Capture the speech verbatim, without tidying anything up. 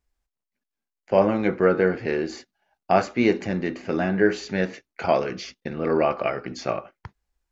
Following a brother of his, Osby attended Philander Smith College in Little Rock, Arkansas.